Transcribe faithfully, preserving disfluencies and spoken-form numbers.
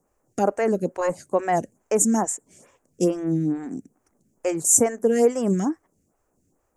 parte de lo que puedes comer. Es más, en el centro de Lima